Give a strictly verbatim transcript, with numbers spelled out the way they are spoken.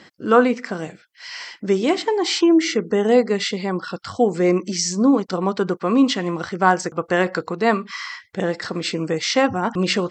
לא להתקרב. ויש אנשים שברגע שהם חתכו והם איזנו את רמות הדופמין, שאני מרחיבה על זה בפרק הקודם, פרק חמישים ושבע, מי שרוצה